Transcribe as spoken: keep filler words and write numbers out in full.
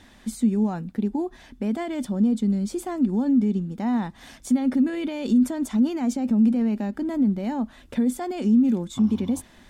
수 요원 그리고 메달을 전해주는 시상 요원들입니다. 지난 금요일에 인천 장인 아시아 경기대회가 끝났는데요. 결산의 의미로 준비를 아. 했습니다.